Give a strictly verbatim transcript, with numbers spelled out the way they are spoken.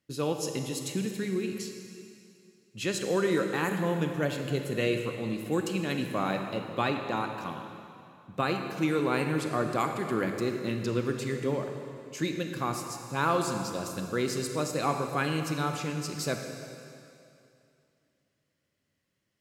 Results in just two to three weeks. Just order your at-home impression kit today for only fourteen ninety-five at Byte dot com. Byte clear liners are doctor-directed and delivered to your door. Treatment costs thousands less than braces, plus they offer financing options, except